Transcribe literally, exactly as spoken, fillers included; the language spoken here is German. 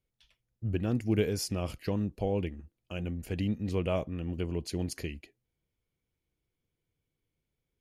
Benannt wurde es nach John Paulding, einem verdienten Soldaten im Revolutionskrieg.